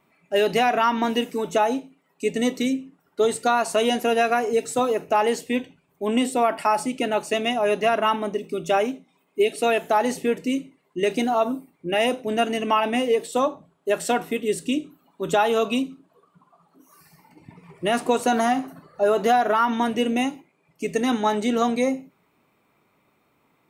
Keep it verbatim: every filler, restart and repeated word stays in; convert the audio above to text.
अयोध्या राम मंदिर की ऊंचाई कितनी थी? तो इसका सही आंसर हो जाएगा एक सौ इकतालीस फीट। उन्नीस सौ अट्ठासी के नक्शे में अयोध्या राम मंदिर की ऊंचाई एक सौ इकतालीस फीट थी, लेकिन अब नए पुनर्निर्माण में एक सौ इकसठ फीट इसकी ऊंचाई होगी। नेक्स्ट क्वेश्चन है, अयोध्या राम मंदिर में कितने मंजिल होंगे?